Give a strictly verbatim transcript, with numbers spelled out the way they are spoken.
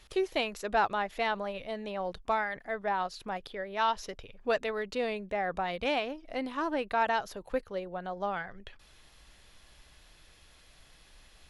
Two things about my family in the old barn aroused my curiosity: what they were doing there by day, and how they got out so quickly when alarmed.